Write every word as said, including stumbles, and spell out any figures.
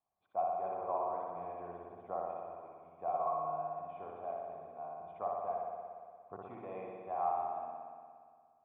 got together with all the risk managers in construction, and we geeked out on uh, InsurTech and uh, ConstructTech for two days down in